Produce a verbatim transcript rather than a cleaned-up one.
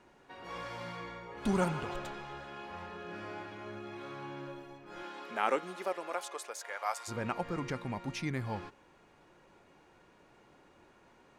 Turandot. Národní divadlo Moravskoslezské vás zve na operu Giacomo Pucciniho